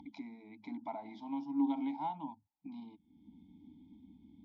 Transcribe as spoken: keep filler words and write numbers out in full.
que, que el paraíso no es un lugar lejano, ni